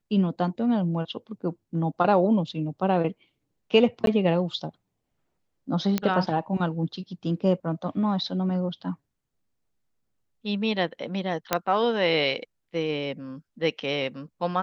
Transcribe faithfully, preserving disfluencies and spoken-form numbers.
y no tanto en el almuerzo, porque no para uno, sino para ver qué les puede llegar a gustar. No sé si te Claro. pasará con algún chiquitín que de pronto, no, eso no me gusta. Y mira, eh, mira, he tratado de, de, mm, de que mm, coman